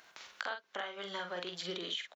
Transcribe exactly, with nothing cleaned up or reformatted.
Как правильно варить гречку?